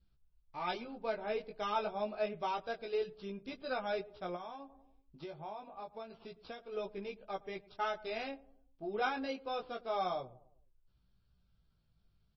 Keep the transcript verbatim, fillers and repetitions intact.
आयु बढ़ैत काल हम एहि बातक लेल चिंतित रहैत छलहुँ जे हम अपन शिक्षक लोकनिक अपेक्षाकेँ पूरा नहि कऽ सकब।